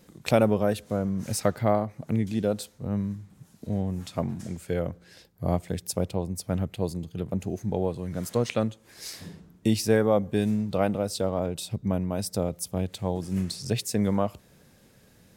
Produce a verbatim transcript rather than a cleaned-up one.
kleiner Bereich beim S H K angegliedert ähm, und haben ungefähr ja, vielleicht zweitausend, zweitausendfünfhundert relevante Ofenbauer so in ganz Deutschland. Ich selber bin dreiunddreißig Jahre alt, habe meinen Meister zweitausendsechzehn gemacht.